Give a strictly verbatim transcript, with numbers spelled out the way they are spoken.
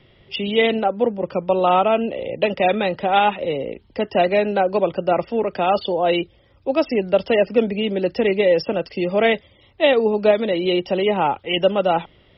jiyeen burburka ballaaran ee dhanka ammaanka ah ee ka taagan gobolka Darfur kaas oo ay uga sii dartay afgambigii militariga ee sanadkii hore ee uu hogaaminayay taliyaha ciidamada